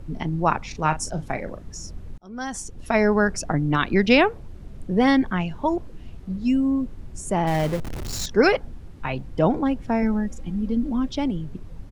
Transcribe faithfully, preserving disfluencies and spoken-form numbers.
and watch lots of fireworks. Unless fireworks are not your jam, then I hope you said, screw it, I don't like fireworks, and you didn't watch any.